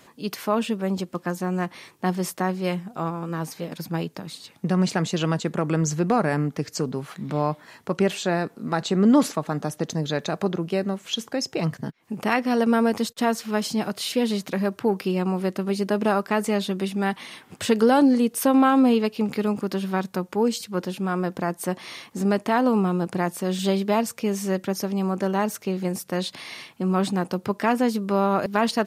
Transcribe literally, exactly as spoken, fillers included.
i tworzy, będzie pokazane na wystawie o nazwie Rozmaitość. Domyślam się, że macie problem z wyborem tych cudów, bo po pierwsze macie mnóstwo fantastycznych rzeczy, a po drugie no wszystko jest piękne. Tak, ale mamy też czas właśnie odświeżyć trochę półki. Ja mówię, to będzie dobra okazja, żebyśmy przeglądli, co mamy i w jakim kierunku też warto pójść, bo też mamy pracę z metalu, mamy pracę rzeźbiarskie z pracowni modelarskiej, więc też można to pokazać, bo warsztat